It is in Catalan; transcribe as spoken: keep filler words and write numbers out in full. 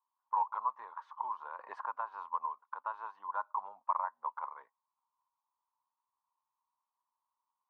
Però el que no té excusa és que t'hagis venut, que t'hagis lliurat com un parrac del carrer.